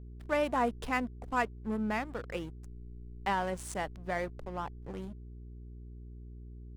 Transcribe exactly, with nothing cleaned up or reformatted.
afraid I can't quite remember it," Alice said very politely.